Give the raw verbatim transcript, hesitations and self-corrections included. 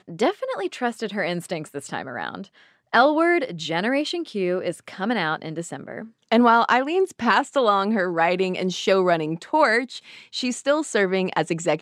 definitely trusted her instincts this time around. L Word Generation Q is coming out in December. And while Eileen's passed along her writing and showrunning torch, she's still serving as executive